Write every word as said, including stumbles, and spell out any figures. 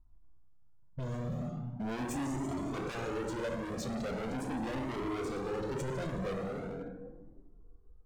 वो चीज पता है, वो चीज आप मेंशन कर रहे थे, इसमें ब्लैंक एरिया से कुछ होता है